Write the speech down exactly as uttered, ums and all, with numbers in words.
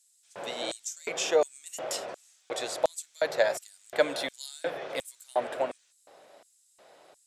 the Trade Show Minute, which is sponsored by Tascam. Coming to you live, InfoComm twenty.